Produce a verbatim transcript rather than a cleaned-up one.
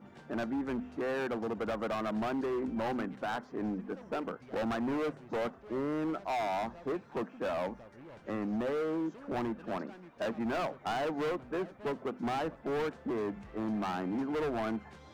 And I've even shared a little bit of it on a Monday Moment back in December. Well, my newest book, In Awe, hits bookshelves in May twenty twenty. As you know, I wrote this book with my four kids in mind. These little ones